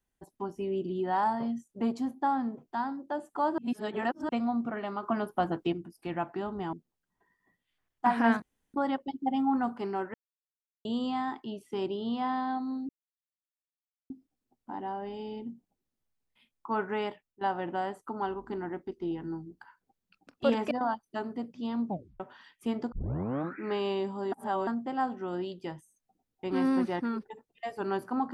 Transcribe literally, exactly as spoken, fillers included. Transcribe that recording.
posibilidades. De hecho, he estado en tantas cosas. Y yo ahora tengo un problema con los pasatiempos, que rápido me aburro. Tal vez Ajá. podría pensar en uno que no repetiría y sería, mm, para ver, correr. La verdad es como algo que no repetiría nunca. Y ¿Por es qué? de bastante tiempo. pero Siento que me jodió bastante las rodillas, en especial Ujú. eso. No es como que